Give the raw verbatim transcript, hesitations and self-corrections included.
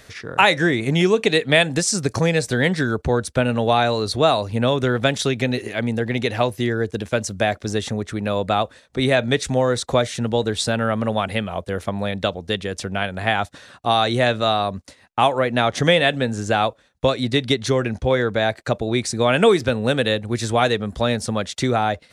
Sure. I agree. And you look at it, man, this is the cleanest their injury report's been in a while as well. You know, they're eventually going to, I mean, they're going to get healthier at the defensive back position, which we know about. But you have Mitch Morris questionable, their center. I'm going to want him out there if I'm laying double digits or nine and a half. Uh, you have um, out right now, Tremaine Edmonds is out, but you did get Jordan Poyer back a couple weeks ago. And I know he's been limited, which is why they've been playing so much too high.